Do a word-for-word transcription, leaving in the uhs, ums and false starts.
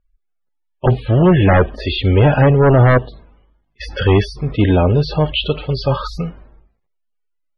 Obwohl Leipzig mehr Einwohner hat, ist Dresden die Landeshauptstadt von Sachsen?